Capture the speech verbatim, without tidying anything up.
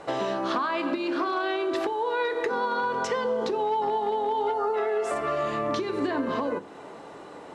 Hide behind forgotten doors. Give them hope.